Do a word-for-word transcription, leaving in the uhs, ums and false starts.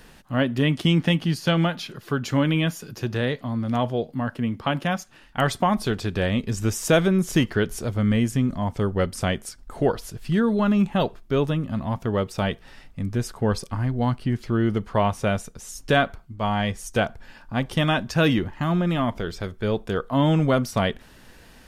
All right, Dan King, thank you so much for joining us today on the Novel Marketing Podcast. Our sponsor today is the Seven Secrets of Amazing Author Websites course. If you're wanting help building an author website, in this course, I walk you through the process step by step. I cannot tell you how many authors have built their own website